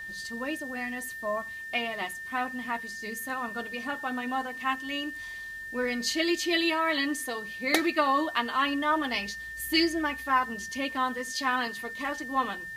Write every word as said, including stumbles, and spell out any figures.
to raise awareness for A L S. Proud and happy to do so. I'm going to be helped by my mother, Kathleen. We're in chilly, chilly Ireland, so here we go. And I nominate Susan McFadden to take on this challenge for Celtic Woman.